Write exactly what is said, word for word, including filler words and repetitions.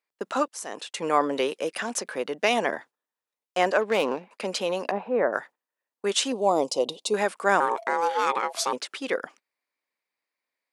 the Pope sent to Normandy a consecrated banner, and a ring containing a hair, which he warranted to have grown on the head of Saint Peter.